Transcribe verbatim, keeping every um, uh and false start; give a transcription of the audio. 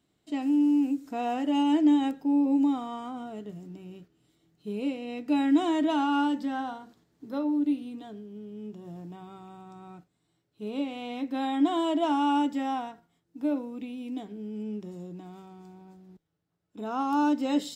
Shankaran कुमारने हे गणराजा Gauri नंदना, हे गणराजा Gauri नंदना। Rajshree